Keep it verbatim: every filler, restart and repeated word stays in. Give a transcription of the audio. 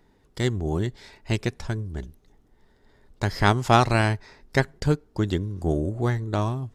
cái mũi hay cái thân mình. Ta khám phá ra các thức của những ngũ quan đó